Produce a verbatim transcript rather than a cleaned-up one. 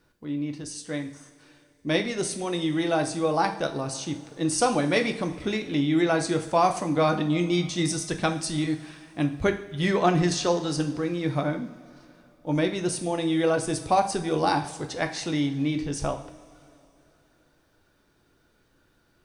where you need his strength. Maybe this morning you realize you are like that lost sheep in some way. Maybe completely you realize you're far from God and you need Jesus to come to you and put you on his shoulders and bring you home. Or maybe this morning you realize there's parts of your life which actually need his help.